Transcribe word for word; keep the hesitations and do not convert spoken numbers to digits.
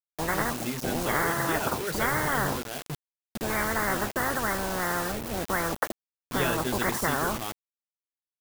These ends are, yeah, of course, I remember that. Yeah, there's like a secret pocket.